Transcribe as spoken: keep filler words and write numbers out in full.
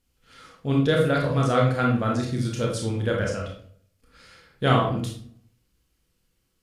und der vielleicht auch mal sagen kann, wann sich die Situation wieder bessert. Ja, und